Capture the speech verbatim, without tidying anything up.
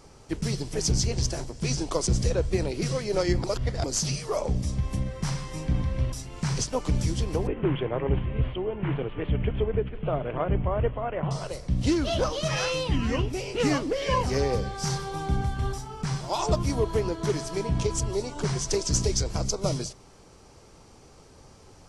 You're breathing prisons here, it's time for reason, cause instead of being a hero, you know, you're looking at a zero. It's no confusion, no illusion. I don't see it so amusing. A special trip, so we let's get started. Hardy, party, party, hardy. You know you, me, you, yes. All of you will bring the goodies, many cakes and many cookies, tasty steaks and hot salamis.